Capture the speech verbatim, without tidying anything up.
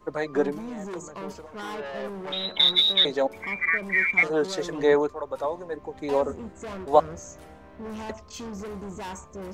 तो भाई गर्मी है तो मैं सोच रहा हूँ कहीं जाऊँ, हिल स्टेशन गए हुए थोड़ा बताओगे मेरे को कि और